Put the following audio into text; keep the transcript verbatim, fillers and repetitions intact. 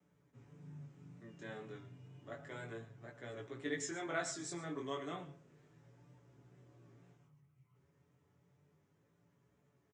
Entendo. Bacana, bacana. Pô, queria que você lembrasse, se você não lembra o nome, não?